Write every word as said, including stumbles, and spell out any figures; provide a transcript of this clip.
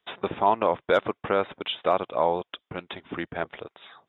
the founder of Barefoot Press, which started out printing free pamphlets.